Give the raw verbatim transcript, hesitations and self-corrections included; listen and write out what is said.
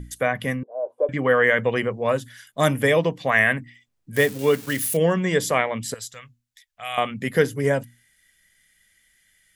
back in uh, February, I believe it was, unveiled a plan that would reform the asylum system um, because we have